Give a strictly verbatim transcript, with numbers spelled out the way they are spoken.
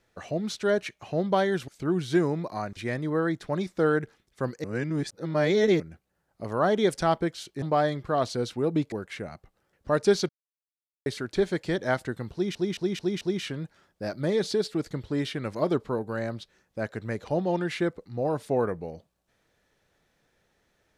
Homestretch homebuyers through Zoom on January twenty-third from a variety of topics in the buying process will be workshop. Participate a certificate after completion that may assist with completion of other programs that could make home ownership more affordable.